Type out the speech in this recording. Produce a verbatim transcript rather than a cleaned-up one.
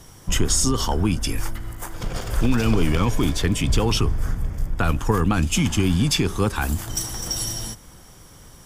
却丝毫未减。工人委员会前去交涉，但普尔曼拒绝一切和谈。